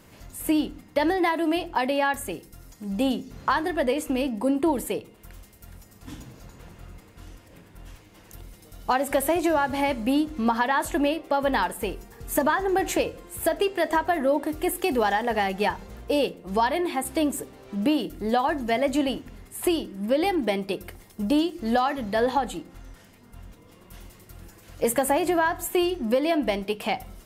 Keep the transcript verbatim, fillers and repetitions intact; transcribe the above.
सी तमिलनाडु में अडेयार से, डी आंध्र प्रदेश में गुंटूर से। और इसका सही जवाब है बी महाराष्ट्र में पवनार से। सवाल नंबर छह, सती प्रथा पर रोक किसके द्वारा लगाया गया? ए Warren Hastings, B Lord वेलेजुली, C William Bentinck, D Lord Dalhousie. इसका सही जवाब सी विलियम बेंटिक है।